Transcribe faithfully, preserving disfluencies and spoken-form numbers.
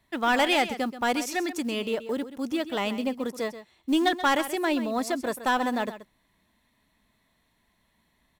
വളരെയധികം പരിശ്രമിച്ച് നേടിയ ഒരു പുതിയ ക്ലയന്റിനെ കുറിച്ച് നിങ്ങൾ പരസ്യമായി മോശം പ്രസ്താവന നടത്തും.